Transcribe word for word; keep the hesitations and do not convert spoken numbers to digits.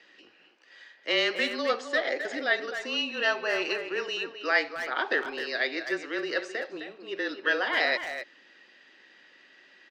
And Big Lou upset because he like, look, seeing you that way, it really like bothered me. Like it just really upset me. You need to relax.